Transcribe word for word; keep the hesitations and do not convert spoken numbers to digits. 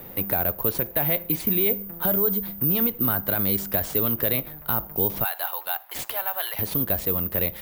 हानिकारक हो सकता है, इसलिए हर रोज नियमित मात्रा में इसका सेवन करें, आपको फायदा होगा। इसके अलावा लहसुन का सेवन करें।